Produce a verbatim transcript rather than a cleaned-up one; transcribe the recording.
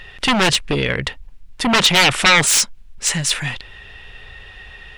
Too much beard. Too much hair false, says Fred.